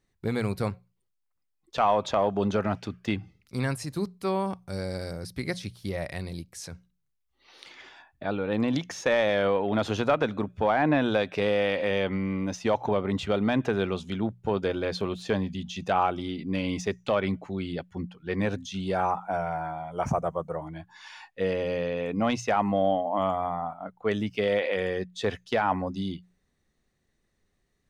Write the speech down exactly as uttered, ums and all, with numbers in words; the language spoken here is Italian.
Benvenuto. Ciao, ciao, buongiorno a tutti. Innanzitutto, eh, spiegaci chi è Enel-X. Allora, Enel-X è una società del gruppo Enel che ehm, si occupa principalmente dello sviluppo delle soluzioni digitali nei settori in cui appunto l'energia eh, la fa da padrone. Eh, noi siamo eh, quelli che eh, cerchiamo di